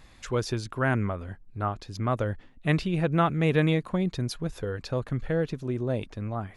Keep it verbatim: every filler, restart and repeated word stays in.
'Twas his grandmother, not his mother, and he had not made any acquaintance with her till comparatively late in life.